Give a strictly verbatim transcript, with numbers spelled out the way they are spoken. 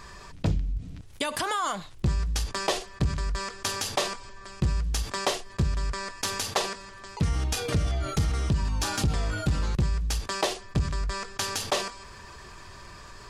Yo, come on.